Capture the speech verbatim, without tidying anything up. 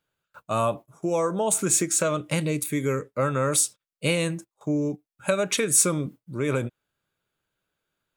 uh, who are mostly six, seven, and eight figure earners and who have achieved some really